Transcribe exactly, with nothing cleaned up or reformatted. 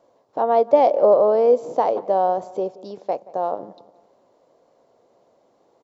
but my dad will always cite the safety factor